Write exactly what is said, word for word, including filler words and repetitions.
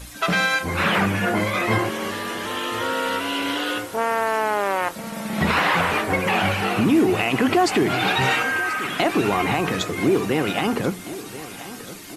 New Anchor Custard. Everyone hankers for real dairy Anchor.